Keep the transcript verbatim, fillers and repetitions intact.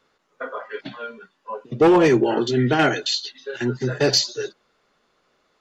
The boy was embarrassed and confessed it.